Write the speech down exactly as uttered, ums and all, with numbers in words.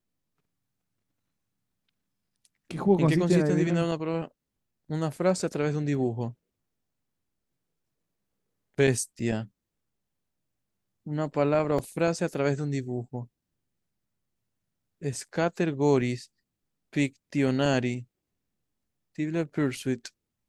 ¿Qué juego ¿En qué consiste en consiste adivinar adivinar? una, pro- una frase a través de un dibujo? Bestia. Una palabra o frase a través de un dibujo. Scattergories, Pictionary, Trivial Pursuit.